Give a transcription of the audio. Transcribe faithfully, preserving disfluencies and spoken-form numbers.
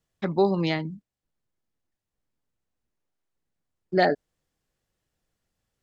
بحبهم يعني. لا